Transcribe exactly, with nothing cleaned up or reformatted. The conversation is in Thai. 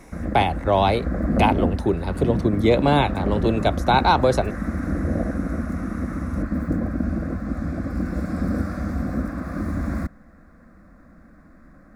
แปดร้อยการลงทุนครับคือลงทุนเยอะมากนะลงทุนกับสตาร์ทอัพบริษัท